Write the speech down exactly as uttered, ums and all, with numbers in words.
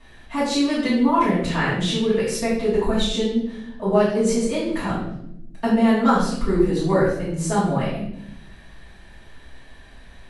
Had she lived in modern times, she would have expected the question, what is his income? A man must prove his worth in some way.